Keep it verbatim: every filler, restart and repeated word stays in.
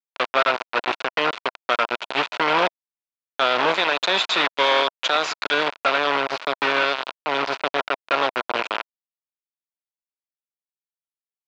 towarach dwadzieścia pięć, towarach trzydzieści minut. Mówię najczęściej, bo czas gry ustalają między sobie, między sobą kapitanowie drużyny.